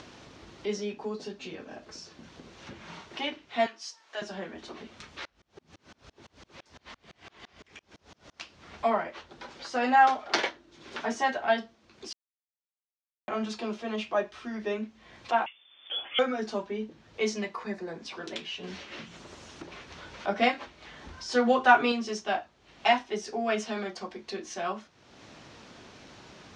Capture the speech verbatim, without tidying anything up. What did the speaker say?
is equal to g of x. Okay, hence there's a homotopy. Alright, so now I said I I'm just going to finish by proving that homotopy is an equivalence relation. Okay, so what that means is that f is always homotopic to itself,